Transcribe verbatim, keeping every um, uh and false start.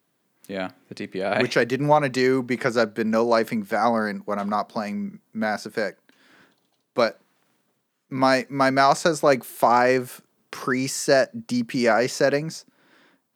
Yeah, the D P I. Which I didn't want to do because I've been no-lifing Valorant when I'm not playing Mass Effect. But my my mouse has like five preset D P I settings.